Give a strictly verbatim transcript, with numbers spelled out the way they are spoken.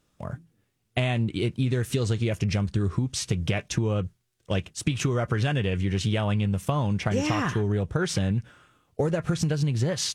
more. And it either feels like you have to jump through hoops to get to a, like, speak to a representative. You're just yelling in the phone, trying yeah. to talk to a real person, or that person doesn't exist.